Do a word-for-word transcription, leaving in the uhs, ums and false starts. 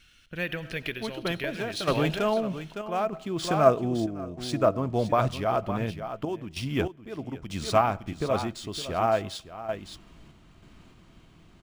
Muito bem, pois é, senador. Então, claro que o, senado, o cidadão é bombardeado, né, todo dia pelo grupo de Zap, pelas redes sociais.